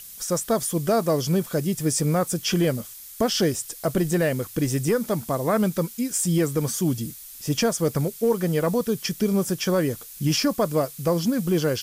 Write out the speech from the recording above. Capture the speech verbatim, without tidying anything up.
В состав суда должны входить восемнадцать членов, по шесть определяемых президентом, парламентом и съездом судей. Сейчас в этом органе работают четырнадцать человек. Еще по два должны в ближайшее